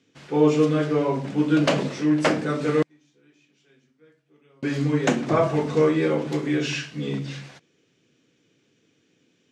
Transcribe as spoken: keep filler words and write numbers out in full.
położonego budynku przy ulicy Kantorowskiej czterdzieści sześć B, który obejmuje dwa pokoje o powierzchni